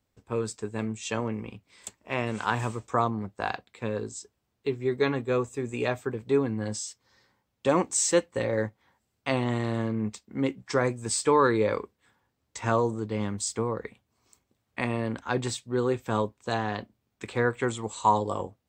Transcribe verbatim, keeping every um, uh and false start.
opposed to them showing me. And I have a problem with that, because if you're going to go through the effort of doing this, don't sit there and drag the story out. Tell the damn story. And I just really felt that the characters were hollow